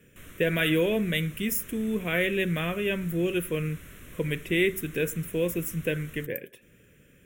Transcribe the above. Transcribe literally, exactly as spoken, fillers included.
Der Major Mengistu Haile Mariam wurde vom Komitee zu dessen Vorsitzendem gewählt.